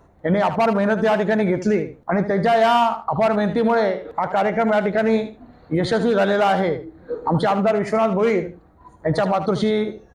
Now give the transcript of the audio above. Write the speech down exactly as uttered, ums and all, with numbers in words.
यांनी अपार मेहनत या ठिकाणी घेतली आणि त्याच्या या अपार मेहनतीमुळे हा कार्यक्रम या ठिकाणी यशस्वी झालेला आहे। आमचे आमदार विश्वनाथ भोईर यांच्या मातोश्री